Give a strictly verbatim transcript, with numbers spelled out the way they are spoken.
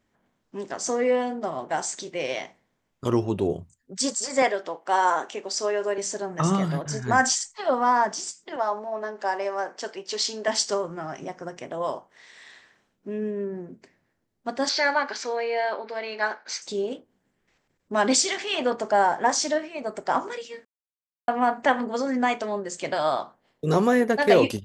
なんかそういうのが好きで、なるほど。ジジゼルとか結構そういう踊りするんですああ、はいけど、じ、はいはい。まあジゼルは、ジゼルはもうなんかあれはちょっと一応死んだ人の役だけど、うん、私はなんかそういう踊りが好き。まあレシルフィードとか、ラッシュルフィードとかあんまり、まあ多分ご存知ないと思うんですけど、名前だなんかゆ、けはお聞き